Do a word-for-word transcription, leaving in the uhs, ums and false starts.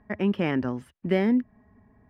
and candles. Then